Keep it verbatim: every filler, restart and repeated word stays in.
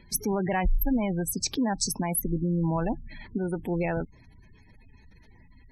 Столографията не е за всички, над шестнайсет години, моля да заповядат.